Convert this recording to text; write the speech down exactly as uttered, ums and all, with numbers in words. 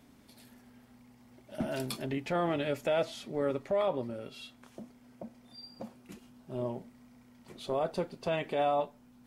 and, and determine if that's where the problem is. Now, so I took the tank out,